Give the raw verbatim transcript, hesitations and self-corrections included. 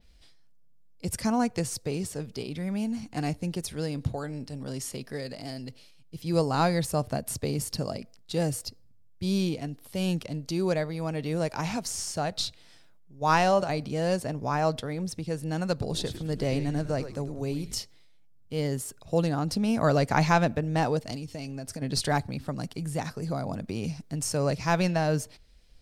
it's kind of like this space of daydreaming. And I think it's really important and really sacred. And if you allow yourself that space to like just be and think and do whatever you want to do, like I have such wild ideas and wild dreams because none of the bullshit, bullshit from the day, none of the, like, like the, the weight, weight is holding on to me, or like I haven't been met with anything that's going to distract me from like exactly who I want to be. And so like having those